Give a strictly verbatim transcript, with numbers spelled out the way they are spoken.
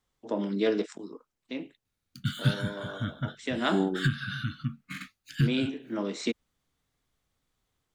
Copa Mundial de Fútbol, ¿sí? Uh, opción A, mil novecientos